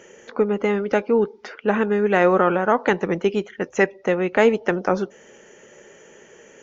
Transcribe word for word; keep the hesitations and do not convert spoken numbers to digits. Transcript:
Kui me teeme midagi uut, läheme üle eurole, rakendame digiretsepte või käivitame tasuta